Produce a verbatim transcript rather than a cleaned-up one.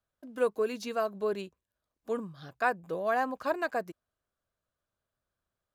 Broccoli जिवाक बरी, पूण म्हाका दोळ्यामुखार नाका ती.